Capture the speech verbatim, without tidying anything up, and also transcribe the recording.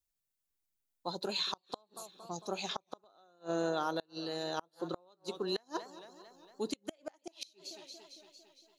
وهتروحي حاطاه وهتروحي حاطاه بقى على ال على الخضروات دي كلّها، وتبدئي بقى تحشي.